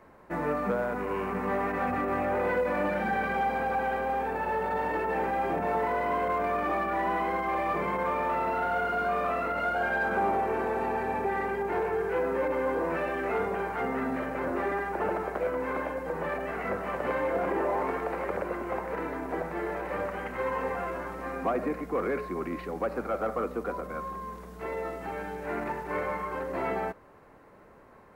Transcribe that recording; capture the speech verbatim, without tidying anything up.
The saddle. Vai ter que correr, senhor Isham. Vai se atrasar para o seu casamento.